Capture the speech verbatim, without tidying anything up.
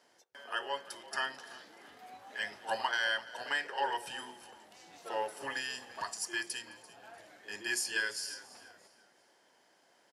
I want to thank and com um, commend all of you for fully participating in this year's